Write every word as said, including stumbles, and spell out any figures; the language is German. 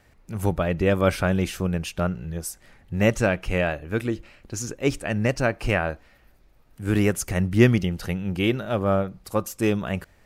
Wobei der wahrscheinlich schon entstanden ist. Netter Kerl, wirklich, das ist echt ein netter Kerl. Würde jetzt kein Bier mit ihm trinken gehen, aber trotzdem ein